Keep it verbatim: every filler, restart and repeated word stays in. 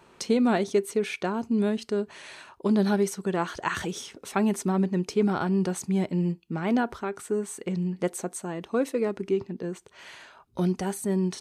Thema ich jetzt hier starten möchte. Und dann habe ich so gedacht, ach, ich fange jetzt mal mit einem Thema an, das mir in meiner Praxis in letzter Zeit häufiger begegnet ist. Und das sind